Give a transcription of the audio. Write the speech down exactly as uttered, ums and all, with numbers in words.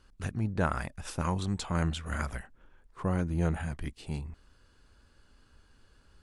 "Let me die a thousand times rather," cried the unhappy king.